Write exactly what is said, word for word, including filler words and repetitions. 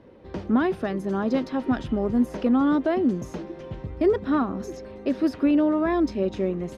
My friends and I don't have much more than skin on our bones. In the past, it was green all around here during this